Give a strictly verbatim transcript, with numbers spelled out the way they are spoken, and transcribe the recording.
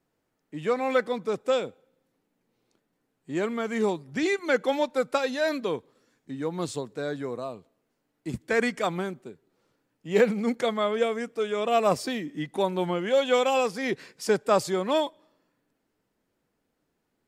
Y yo no le contesté. Y él me dijo, dime cómo te está yendo. Y yo me solté a llorar, histéricamente. Y él nunca me había visto llorar así. Y cuando me vio llorar así, se estacionó.